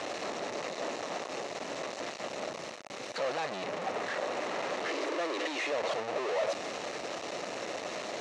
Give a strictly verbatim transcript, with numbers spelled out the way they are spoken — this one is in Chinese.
哦，那你那你必须要通过。